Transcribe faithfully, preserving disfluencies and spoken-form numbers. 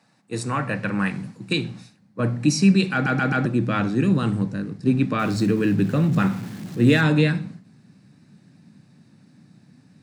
is not determined. Okay, but किसी भी अदाद की पावर जीरो वन होता है तो थ्री की power zero will become one. तो ये आ गया.